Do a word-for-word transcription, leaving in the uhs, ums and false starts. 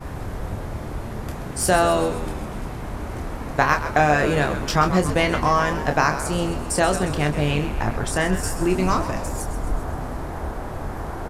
So, back, uh, you know, Trump has been on a vaccine salesman campaign ever since leaving office.